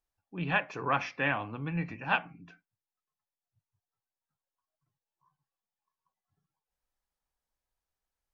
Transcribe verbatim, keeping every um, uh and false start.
We had to rush down the minute it happened.